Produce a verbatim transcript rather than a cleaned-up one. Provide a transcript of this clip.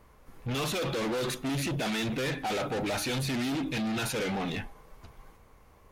No se otorgó explícitamente a la población civil en una ceremonia.